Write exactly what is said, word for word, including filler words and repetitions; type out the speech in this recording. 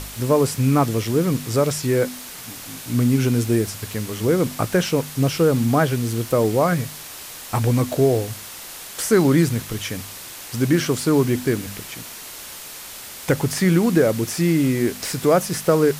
здавалось надважливим, зараз є, мені вже не здається таким важливим. А те, що, на що я майже не звертав уваги, або на кого, в силу різних причин, здебільшого в силу об'єктивних причин. Так оці люди, або ці ситуації стали